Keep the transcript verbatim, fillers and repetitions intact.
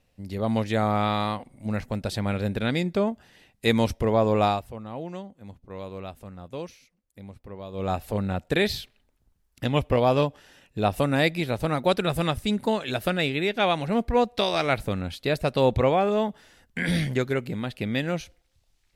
Llevamos ya unas cuantas semanas de entrenamiento. Hemos probado la zona uno, hemos probado la zona dos, hemos probado la zona tres, hemos probado la zona X, la zona cuatro, la zona cinco, la zona Y. Vamos, hemos probado todas las zonas. Ya está todo probado. Yo creo que más que menos